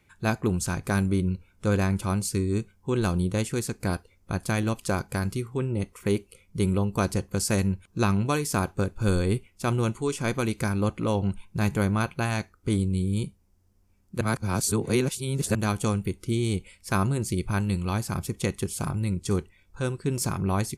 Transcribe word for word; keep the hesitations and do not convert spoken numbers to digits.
และกลุ่มสายการบินโดยแรงช้อนซื้อหุ้นเหล่านี้ได้ช่วยสกัดปัจจัยลบจากการที่หุ้น Netflix ดิ่งลงกว่า เจ็ดเปอร์เซ็นต์ หลังบริษัทเปิดเผยจำนวนผู้ใช้บริการลดลงในไตรมาสแรกปีนี้ดาวโจนส์ดาวโจนส์ปิดที่ สามหมื่นสี่พันหนึ่งร้อยสามสิบเจ็ดจุดสามหนึ่ง จุดเพิ่มขึ้น สามร้อยสิบ